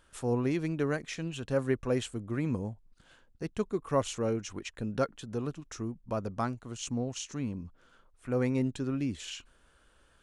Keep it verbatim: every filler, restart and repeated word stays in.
For leaving directions at every place for Grimaud, they took a crossroads which conducted the little troop by the bank of a small stream flowing into the Lys.